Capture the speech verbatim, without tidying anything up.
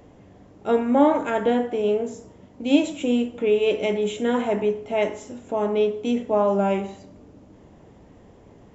among other things these tree create additional habitats for native wildlife